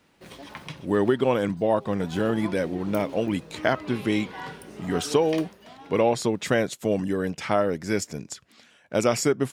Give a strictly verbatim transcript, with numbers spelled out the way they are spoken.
where we're going to embark on a journey that will not only captivate your soul, but also transform your entire existence. As I said before,